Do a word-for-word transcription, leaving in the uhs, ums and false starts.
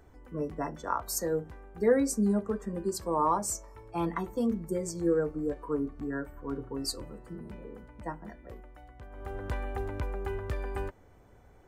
with that job. So there is new opportunities for us, and I think this year will be a great year for the voiceover community, definitely.